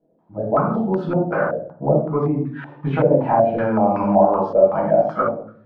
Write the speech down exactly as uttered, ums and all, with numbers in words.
Like, why don't you go smoke there? What was he? He's trying to cash in on the Marvel stuff, I guess. So